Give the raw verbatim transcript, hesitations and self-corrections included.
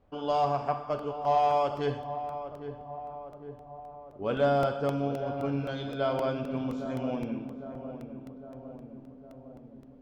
الله حق تقاته ولا تموتن إلا وأنتم مسلمون.